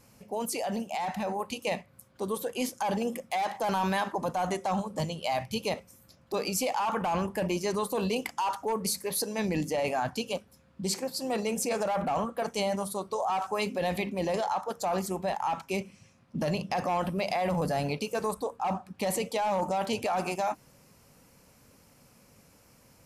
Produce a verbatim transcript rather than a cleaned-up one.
कौन सी earning app है वो, ठीक है। तो दोस्तों इस अर्निंग ऐप का नाम मैं आपको बता देता हूँ, धनी ऐप, ठीक है। तो इसे आप डाउनलोड कर लीजिए दोस्तों, लिंक आपको डिस्क्रिप्शन में मिल जाएगा, ठीक है। डिस्क्रिप्शन में लिंक से अगर आप डाउनलोड करते हैं दोस्तों तो आपको एक बेनिफिट मिलेगा, आपको चालीस रुपये आपके धनी अकाउंट में ऐड हो जाएंगे, ठीक है दोस्तों। अब कैसे क्या होगा, ठीक है, आगे का